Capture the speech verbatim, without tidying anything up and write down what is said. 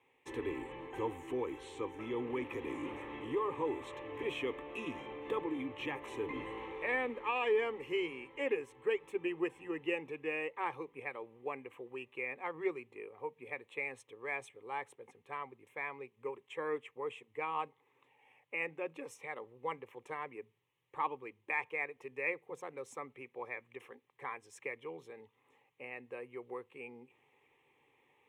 Destiny, the voice of the awakening. Your host, Bishop E W Jackson. And I am he. It is great to be with you again today. I hope you had a wonderful weekend. I really do. I hope you had a chance to rest, relax, spend some time with your family, go to church, worship God, and uh, just had a wonderful time. You're probably back at it today. Of course, I know some people have different kinds of schedules, and, and uh, you're working